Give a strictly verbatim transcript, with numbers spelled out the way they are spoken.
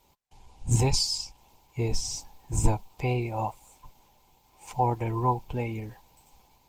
This is the payoff for the role player.